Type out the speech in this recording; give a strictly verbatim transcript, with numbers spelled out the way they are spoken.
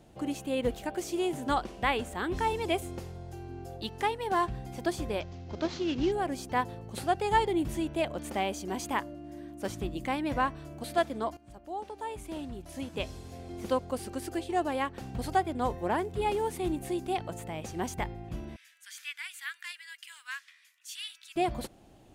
お送りしている企画シリーズのだいさんかいめです。いっかいめは瀬戸市で今年リニューアルした子育てガイドについてお伝えしました。そしてにかいめは子育てのサポート体制について、瀬戸っ子すくすく広場や子育てのボランティア要請についてお伝えしました。そしてだいさんかいめの今日は地域で子育て